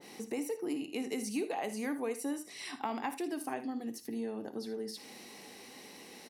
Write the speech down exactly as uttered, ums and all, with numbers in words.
is basically is, is you guys, your voices. Um, after the five more minutes video that was released